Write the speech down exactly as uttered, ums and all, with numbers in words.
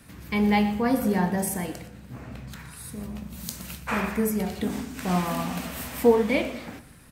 and likewise the other side. So like this you have to uh, fold it.